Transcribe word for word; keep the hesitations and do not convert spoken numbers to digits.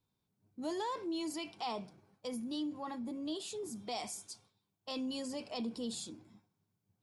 Willard Music Ed is named one of the nation's best in music education.